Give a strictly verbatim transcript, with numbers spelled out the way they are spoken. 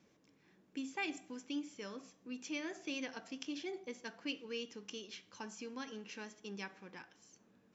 besides boosting sales retailers say the application is a quick way to gauge consumer interest in their products